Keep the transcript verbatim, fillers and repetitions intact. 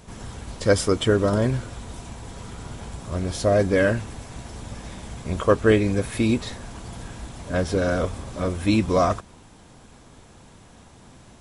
Tesla turbine on the side there, incorporating the feet as a, a V block.